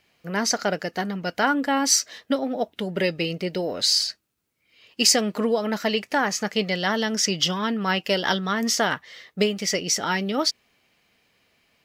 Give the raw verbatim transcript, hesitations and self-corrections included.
nasa karagatan ng Batangas noong Oktubre twenty-dos. Isang crew ang nakaligtas na kinalalang si John Michael Almanza, twenty-six anyos,